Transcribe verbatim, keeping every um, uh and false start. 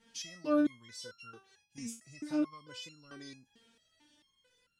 machine learning researcher. He's he's kind of a machine learning